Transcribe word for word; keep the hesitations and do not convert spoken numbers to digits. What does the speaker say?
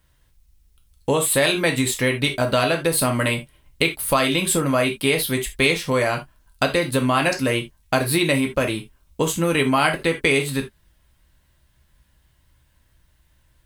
ਉਹ cell magistrate ਦੀ ਅਦਾਲਤ ਦੇ ਸਾਹਮਣੇ ਇੱਕ ਫਾਈਲਿੰਗ ਸੁਣਵਾਈ ਕੇਸ ਵਿੱਚ ਪੇਸ਼ ਹੋਇਆ ਅਤੇ ਜ਼ਮਾਨਤ ਲਈ ਅਰਜ਼ੀ ਨਹੀਂ ਭਰੀ, ਉਸ ਨੂੰ ਰਿਮਾਂਡ ਤੇ ਭੇਜ ਦਿੱਤਾ।